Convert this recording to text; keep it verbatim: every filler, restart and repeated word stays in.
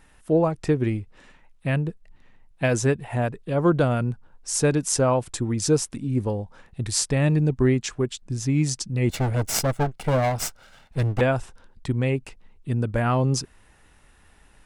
full activity, and, as it had ever done, set itself to resist the evil and to stand in the breach which diseased nature had suffered chaos and death to make in the bounds